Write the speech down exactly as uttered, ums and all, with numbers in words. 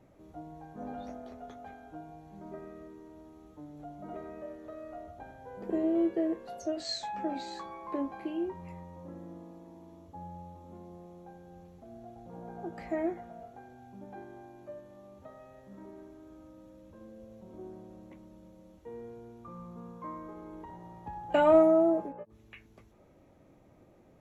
That's pretty spooky. Okay. Oh.